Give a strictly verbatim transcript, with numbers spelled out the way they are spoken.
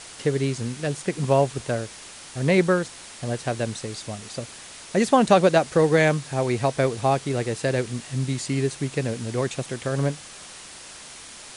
activities, and let's get involved with our, our neighbors, and let's have them save some money. So I just want to talk about that program, how we help out with hockey, like I said, out in N B C this weekend, out in the Dorchester tournament.